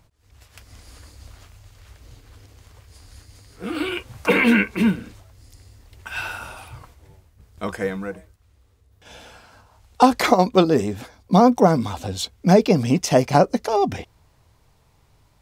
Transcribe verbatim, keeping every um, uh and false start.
Okay, I'm ready. I can't believe my grandmother's making me take out the garbage.